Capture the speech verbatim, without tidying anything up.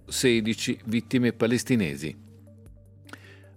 sedici vittime palestinesi.